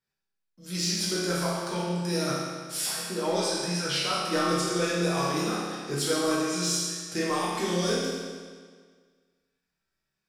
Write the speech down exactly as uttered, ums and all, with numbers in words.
Wie sieht's mit der Verankerung der Falken aus in dieser Stadt? Die haben jetzt immerhin 'ne Arena. Jetzt wäre mal dieses Thema abgeräumt.